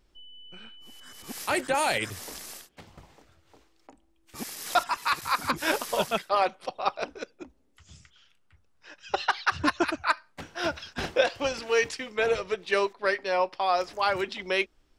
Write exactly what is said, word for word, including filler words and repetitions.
I died. Oh God, Pause. That was way too meta of a joke right now, Pause. Why would you make